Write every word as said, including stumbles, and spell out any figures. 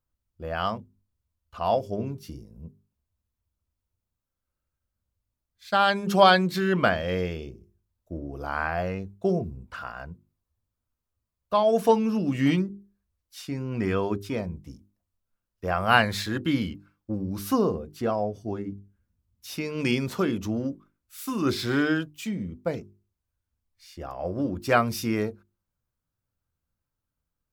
梁，陶弘景。山川之美，古来共谈。高峰入云，清流见底，两岸石壁，五色交辉，青林翠竹，四时俱备。小物将歇，